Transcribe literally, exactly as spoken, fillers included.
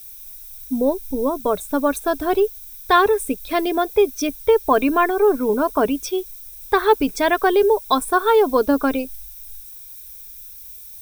ମୋ ପୁଅ ବର୍ଷ ବର୍ଷ ଧରି ତାର ଶିକ୍ଷା ନିମନ୍ତେ ଯେତେ ପରିମାଣର ଋଣ କରିଛି, ତାହା ବିଚାର କଲେ ମୁଁ ଅସହାୟ ବୋଧ କରେ।